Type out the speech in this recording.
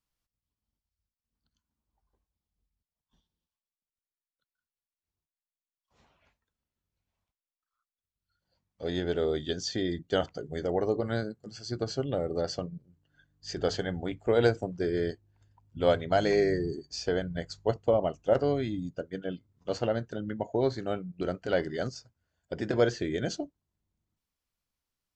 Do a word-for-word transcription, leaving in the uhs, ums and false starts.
Oye, pero yo en sí, yo no estoy muy de acuerdo con, e- con esa situación, la verdad son situaciones muy crueles donde los animales se ven expuestos a maltrato y también el, no solamente en el mismo juego, sino en- durante la crianza. ¿A ti te parece bien eso?